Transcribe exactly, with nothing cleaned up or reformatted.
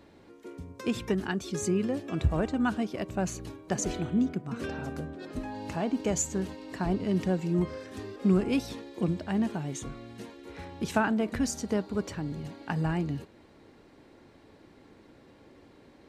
Ich bin Antje Seele und heute mache ich etwas, das ich noch nie gemacht habe. Keine Gäste, kein Interview, nur ich und eine Reise. Ich war an der Küste der Bretagne, alleine.